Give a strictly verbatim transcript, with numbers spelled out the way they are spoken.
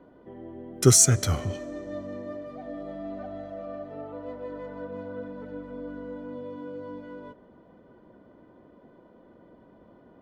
to settle.